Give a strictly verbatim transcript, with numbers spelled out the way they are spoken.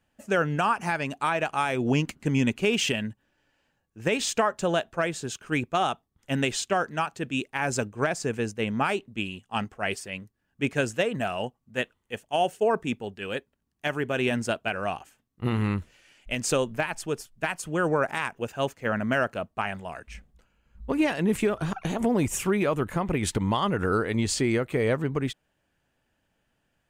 If they're not having eye-to-eye wink communication, they start to let prices creep up, and they start not to be as aggressive as they might be on pricing because they know that if all four people do it, everybody ends up better off. Mm-hmm. And so that's what's that's where we're at with healthcare in America, by and large. Well, yeah, and if you have only three other companies to monitor and you see, okay, everybody's